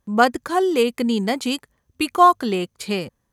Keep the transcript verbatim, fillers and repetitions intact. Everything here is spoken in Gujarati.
બદખલ લેકની નજીક પીકૉક લેક છે.